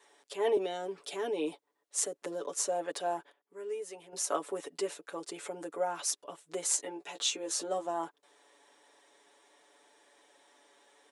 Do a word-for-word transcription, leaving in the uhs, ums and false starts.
"Canny, man, canny," said the little servitor, releasing himself with difficulty from the grasp of this impetuous lover.